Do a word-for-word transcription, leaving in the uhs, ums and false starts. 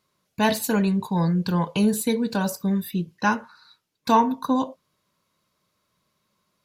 Persero l'incontro e in seguito alla sconfitta Tomko